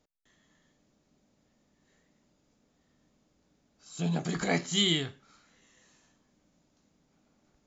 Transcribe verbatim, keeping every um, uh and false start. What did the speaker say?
сеня прекрати